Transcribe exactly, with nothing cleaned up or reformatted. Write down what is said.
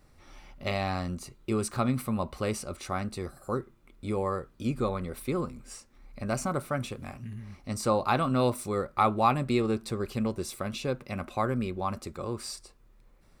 And it was coming from a place of trying to hurt your ego and your feelings. And that's not a friendship, man. Mm-hmm. And so I don't know if we're, I want to be able to, to rekindle this friendship. And a part of me wanted to ghost.